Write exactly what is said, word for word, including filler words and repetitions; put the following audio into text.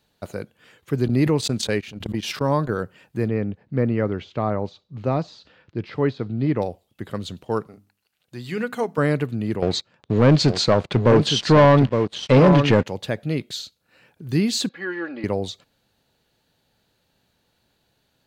method for the needle sensation to be stronger than in many other styles. Thus, the choice of needle becomes important. The Unico brand of needles lends itself to both strong and gentle techniques. These superior needles